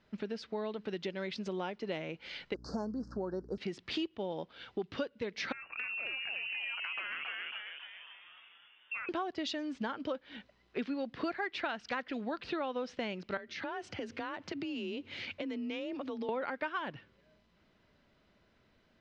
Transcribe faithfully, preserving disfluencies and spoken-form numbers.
for this world and for the generations alive today that can be thwarted if his people will put their trust in politicians, not in pol- if we will put our trust, God can work through all those things, but our trust has got to be in the name of the Lord our God.